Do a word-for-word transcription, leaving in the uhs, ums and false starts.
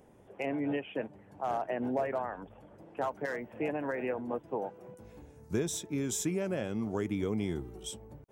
ammunition, uh, and light arms. Cal Perry, C N N Radio, Mosul. This is C N N Radio News.